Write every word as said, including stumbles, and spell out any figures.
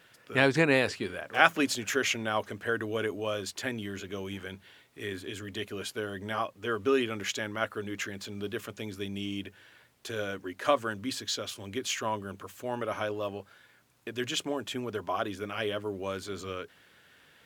Yeah, I was going to ask you that. Athletes' nutrition now compared to what it was ten years ago even is is ridiculous. Their now their ability to understand macronutrients and the different things they need to recover and be successful and get stronger and perform at a high level, they're just more in tune with their bodies than I ever was as a